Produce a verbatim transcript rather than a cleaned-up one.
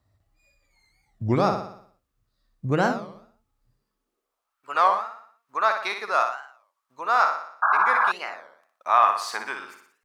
குணா குணா குணா குணா கேக்குதா? குணா எங்க இருக்கீங்க? ஆ செந்தில்,